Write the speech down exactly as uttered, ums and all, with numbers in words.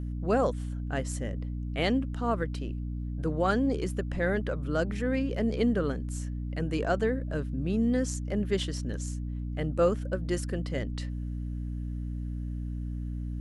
Wealth, I said, and poverty. The one is the parent of luxury and indolence, and the other of meanness and viciousness, and both of discontent.